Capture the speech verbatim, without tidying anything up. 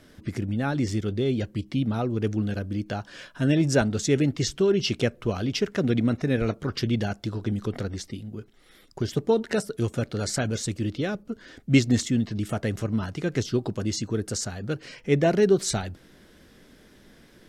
criminali, zero day, A P T, malware e vulnerabilità, analizzando sia eventi storici che attuali, cercando di mantenere l'approccio didattico che mi contraddistingue. Questo podcast è offerto da Cyber Security Hub, business unit di Fata Informatica che si occupa di sicurezza cyber, e da Red Hot Cyber.